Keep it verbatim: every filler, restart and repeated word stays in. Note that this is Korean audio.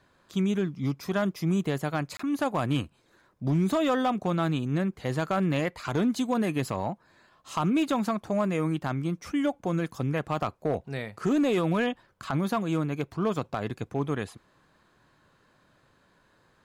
기밀을 유출한 주미 대사관 참사관이 문서 열람 권한이 있는 대사관 내의 다른 직원에게서 한미 정상통화 내용이 담긴 출력본을 건네받았고 네. 그 내용을 강효상 의원에게 불러줬다 이렇게 보도를 했습니다.